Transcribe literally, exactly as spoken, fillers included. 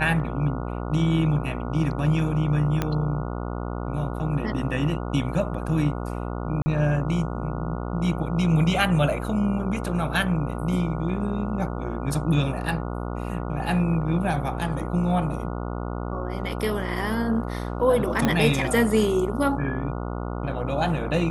plan kiểu mình đi một ngày mình đi được bao nhiêu đi bao nhiêu, đúng không? Không để đến đấy để tìm gấp và thôi, ờ, đi đi đi muốn đi ăn mà lại không biết chỗ nào ăn, để đi cứ gặp ở dọc đường lại ăn, lại ăn cứ vào vào ăn lại không ngon, lại Rồi lại kêu là ôi đồ ăn chỗ ở đây này chả ra ờ, gì đúng không? ừ, là bảo đồ ăn ở đây